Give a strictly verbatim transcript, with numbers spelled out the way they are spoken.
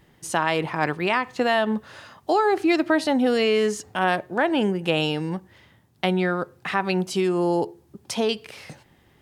decide how to react to them. Or if you're the person who is uh, running the game and you're having to take